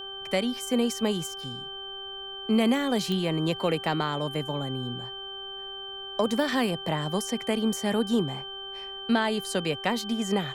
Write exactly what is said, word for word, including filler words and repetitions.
kterých si nejsme jistí, nenáleží jen několika málo vyvoleným. Odvaha je právo, se kterým se rodíme. Má ji v sobě každý z nás.